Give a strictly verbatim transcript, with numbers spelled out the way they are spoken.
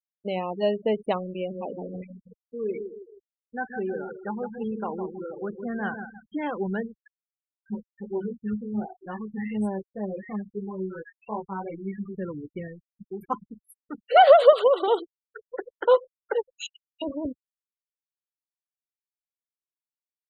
对啊，在在江边海边。对，那可以了。然后可以搞物资，我天呐，现在我们我们成功了，然后发生了在上世末日爆发的一世界的五天无法。